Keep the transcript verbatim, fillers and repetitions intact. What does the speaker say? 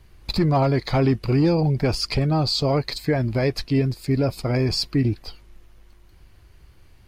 Die optimale Kalibrierung der Scanner sorgt für ein weitgehend fehlerfreies Bild.